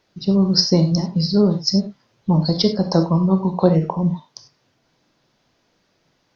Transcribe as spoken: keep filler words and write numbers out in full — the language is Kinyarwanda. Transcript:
uburyo bwo gusenya izubatse mu gace katagomba gukorerwamo